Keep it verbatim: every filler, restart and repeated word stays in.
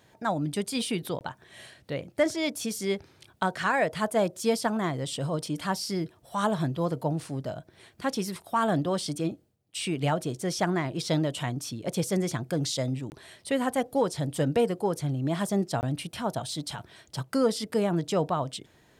那我们就继续做吧。对，但是其实呃，卡尔他在接香奈儿的时候，其实他是花了很多的功夫的，他其实花了很多时间去了解这香奈儿一生的传奇，而且甚至想更深入，所以他在过程准备的过程里面，他甚至找人去跳蚤市场，找各式各样的旧报纸，